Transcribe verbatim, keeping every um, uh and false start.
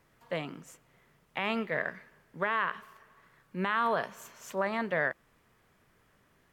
things, anger, wrath, malice, slander,